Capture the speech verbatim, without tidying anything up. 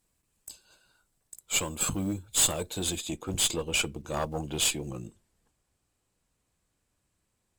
Schon früh zeigte sich die künstlerische Begabung des Jungen.